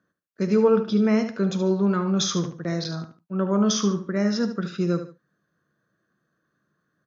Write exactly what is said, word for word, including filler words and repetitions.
Que diu el Quimet que ens vol donar una sorpresa, una bona sorpresa per fi de curs.